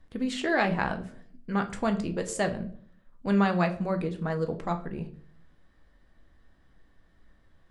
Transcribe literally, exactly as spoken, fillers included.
To be sure I have, not twenty, but seven, when my wife mortgaged my little property.